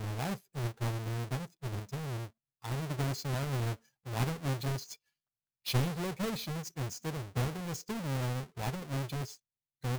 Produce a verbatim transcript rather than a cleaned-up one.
my life and you're probably near death, you're going to tell them, I need to go somewhere. Why don't we just change locations instead of building a studio? Why don't we just go